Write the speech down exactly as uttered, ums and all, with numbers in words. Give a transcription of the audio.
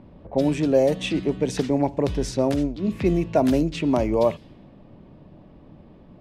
Com o Gillette, eu percebi uma proteção infinitamente maior.